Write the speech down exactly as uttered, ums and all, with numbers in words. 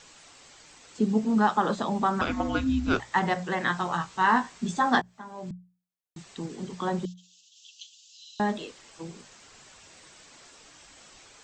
Sibuk nggak? Kalau seumpama emang lagi nggak ada plan atau apa, bisa nggak kita ngobrol gitu untuk kelanjutan gitu.